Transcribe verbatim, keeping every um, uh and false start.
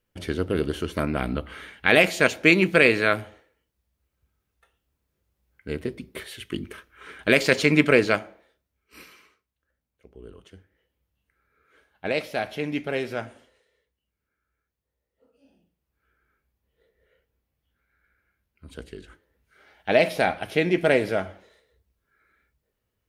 accesa perché adesso sta andando. Alexa, spegni presa. Vedete, tic, si è spenta. Alexa, accendi presa. Troppo veloce. Alexa, accendi presa. Non si è accesa. Alexa, accendi presa.